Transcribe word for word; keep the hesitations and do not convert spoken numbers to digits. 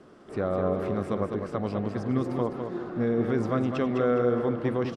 Finansowa tych samorządów jest mnóstwo wyzwań i ciągle wątpliwości.